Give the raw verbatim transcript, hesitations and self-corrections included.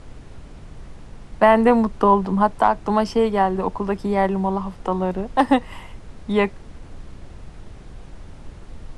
Ben de mutlu oldum. Hatta aklıma şey geldi, okuldaki yerli malı haftaları. Yak